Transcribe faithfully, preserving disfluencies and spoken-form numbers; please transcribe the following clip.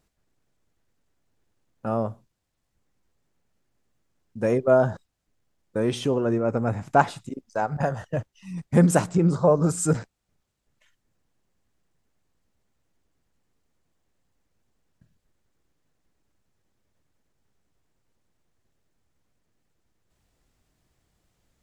اه. ده ايه بقى؟ ده ايه الشغلة دي بقى؟ طب ما تفتحش تيمز يا عم. امسح تيمز خالص.